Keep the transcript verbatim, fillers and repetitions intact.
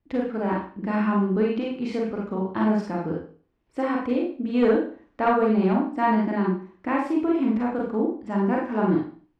थोरफोरा गाहाम बैदिक इसोरफोरखौ आरज गाबो जाहाथे बियो दावबायनायाव जानो गोनां गासैबो हेंथाफोरखौ जानगार खालामो।